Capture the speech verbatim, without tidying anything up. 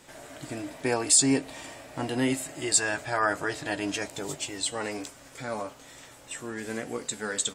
You can barely see it. Underneath is a power over Ethernet injector, which is running power through the network to various devices.